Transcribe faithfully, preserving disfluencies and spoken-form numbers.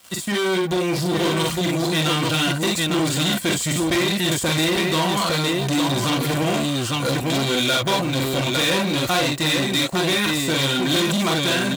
Messieurs, bonjour, retrouvez-vous un engin explosif suspect installé dans les environs de la borne Fontaine a été découvert ce lundi matin